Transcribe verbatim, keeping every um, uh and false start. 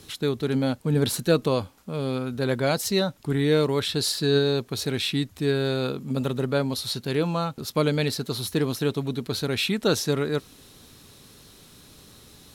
Štai jau turime universiteto delegaciją, kurie ruošiasi pasirašyti bendradarbiavimo susitarimą. Spalio mėnesį tas susitarimas turėtų būti pasirašytas ir, ir